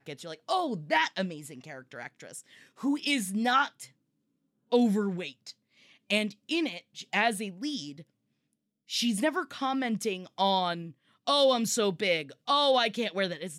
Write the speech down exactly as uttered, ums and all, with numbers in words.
You're like, oh, that amazing character actress who is not overweight. And in it, as a lead, she's never commenting on, oh, I'm so big. Oh, I can't wear that. It's